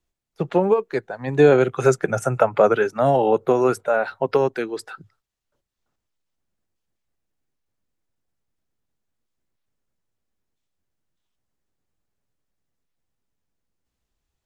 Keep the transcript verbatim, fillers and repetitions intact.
Supongo que también debe haber cosas que no están tan padres, ¿no? O todo está, o todo te gusta.